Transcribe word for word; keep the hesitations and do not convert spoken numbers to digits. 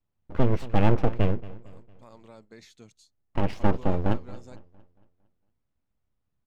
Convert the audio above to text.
Kıbrıs veren çok iyi. Tamamdır abi, beş dört. beş dört oldu. Biraz daha